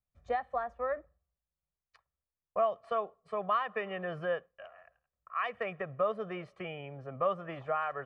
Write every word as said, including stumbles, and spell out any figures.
Jeff, last word? Well, so, so my opinion is that uh, I think that both of these teams and both of these drivers